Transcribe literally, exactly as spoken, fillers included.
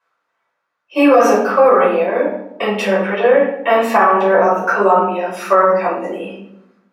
He was a courier, interpreter, and founder of the Columbia Fur Company.